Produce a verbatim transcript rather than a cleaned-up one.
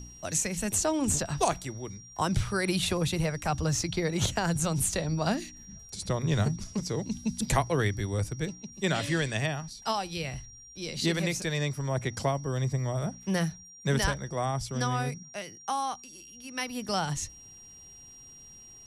Like to see if that's stolen stuff. Like you wouldn't. I'm pretty sure she'd have a couple of security guards on standby. Just on, you know, that's all. Cutlery would be worth a bit. You know, if you're in the house. Oh, yeah. Yeah. You ever nicked some... anything from like a club or anything like that? Nah. Never nah. taken a glass or no, anything? No. Uh, oh, maybe a glass.